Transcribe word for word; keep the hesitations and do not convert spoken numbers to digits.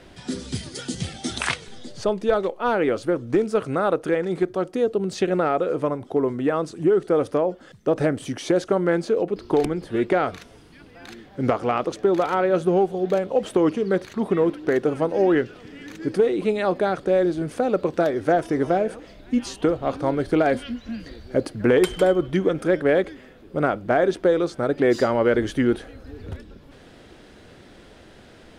Santiago Arias werd dinsdag na de training getrakteerd op een serenade van een Colombiaans jeugdelftal dat hem succes kan wensen op het komend W K. Een dag later speelde Arias de hoofdrol bij een opstootje met ploeggenoot Peter van Ooyen. De twee gingen elkaar tijdens een felle partij vijf tegen vijf iets te hardhandig te lijf. Het bleef bij wat duw- en trekwerk, waarna beide spelers naar de kleedkamer werden gestuurd.